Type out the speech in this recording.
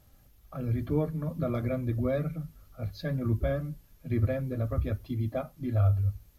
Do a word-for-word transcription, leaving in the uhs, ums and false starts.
Al ritorno dalla Grande Guerra, Arsenio Lupin riprende la propria attività di ladro.